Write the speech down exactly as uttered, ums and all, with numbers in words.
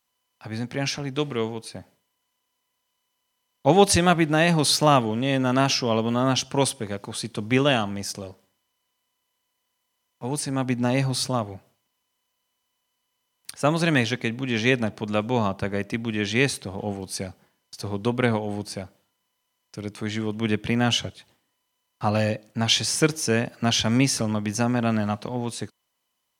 aby sme prinášali dobré ovocie. Ovocie má byť na jeho slávu, nie na našu alebo na náš prospech, ako si to Bileam myslel. Ovocie má byť na jeho slávu. Samozrejme, že keď budeš jednať podľa Boha, tak aj ty budeš jesť z toho ovocia, z toho dobrého ovocia, ktoré tvoj život bude prinášať. Ale naše srdce, naša myseľ má byť zamerané na to ovocie,